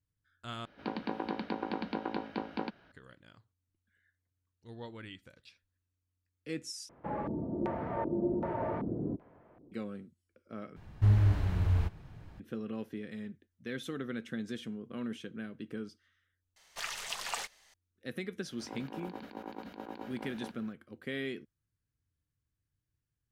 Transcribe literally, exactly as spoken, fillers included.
Uh, right now. Or what would he fetch? It's going uh, in Philadelphia, and they're sort of in a transition with ownership now, because I think if this was Hinkie, we could have just been like, okay,